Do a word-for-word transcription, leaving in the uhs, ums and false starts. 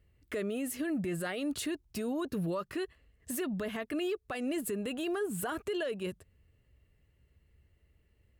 قمیض ہُنٛد ڈیزائن چھ تیوٗت ووکھٕ ز بہٕ ہیٚکہٕ نہٕ یہ پننہ زندگی منٛز زانٛہہ تہ لٲگتھ۔